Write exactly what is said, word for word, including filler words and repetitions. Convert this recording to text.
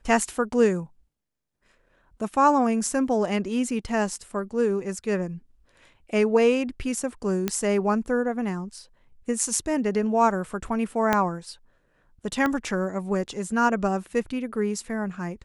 Test for glue. The following simple and easy test for glue is given. A weighed piece of glue, say one-third of an ounce, is suspended in water for twenty-four hours, the temperature of which is not above fifty degrees Fahrenheit.